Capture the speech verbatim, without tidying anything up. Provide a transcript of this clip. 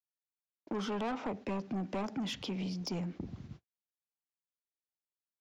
У жирафа пятна, пятнышки везде.